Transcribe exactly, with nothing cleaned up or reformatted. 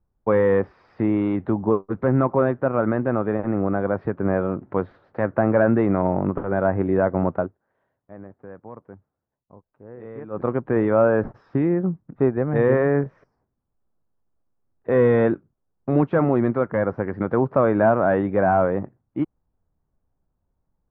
Pues si tus golpes no conectan realmente no tiene ninguna gracia tener, pues ser tan grande y no, no tener agilidad como tal en este deporte. Ok, Eh, lo otro fíjate. que te iba a decir Sí, dime, dime. es el mucho movimiento de cadera, o sea que si no te gusta bailar, ahí grave.